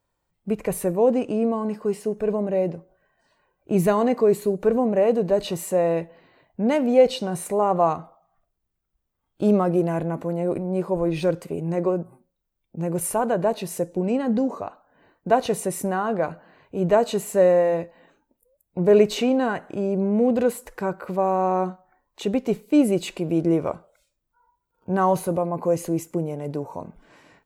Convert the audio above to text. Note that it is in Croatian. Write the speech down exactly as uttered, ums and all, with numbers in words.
Bitka se vodi i ima onih koji su u prvom redu. I za one koji su u prvom redu da će se ne vječna slava imaginarna po njihovoj žrtvi, nego, nego sada da će se punina duha, da će se snaga i da će se veličina i mudrost kakva će biti fizički vidljiva na osobama koje su ispunjene duhom.